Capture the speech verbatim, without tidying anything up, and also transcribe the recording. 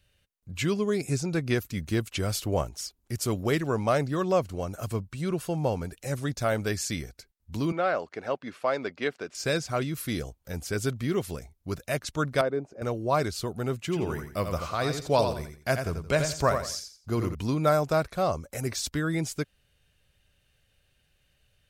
Jewelry isn't a gift you give just once. It's a way to remind your loved one of a beautiful moment every time they see it. Blue Nile can help you find the gift that says how you feel and says it beautifully, with expert guidance and a wide assortment of jewelry, jewelry of, of the, the highest quality, quality at, at the, the best, best price. price. Go to Blue Nile dot com and experience the